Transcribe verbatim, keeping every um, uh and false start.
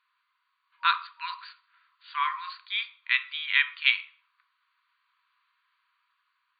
Xbox, Swarovski, and D M K.